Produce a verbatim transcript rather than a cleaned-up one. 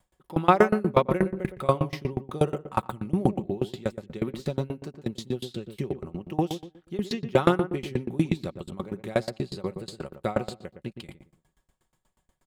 کمارن ببرن پٮ۪ٹھ کٲم شروٗع کٔر اکھ نوٗن اوس یتھ ڈیوڈسنن تہٕ تٔمۍ سٕنٛدٮ۪و سٲتھیو بنومُت اوس، ییٚمہِ سۭتۍ جان پیشن گوئی سپٕز مگر گیس کِس زبردست رفتارس پٮ۪ٹھ نہٕ کینٛہہ۔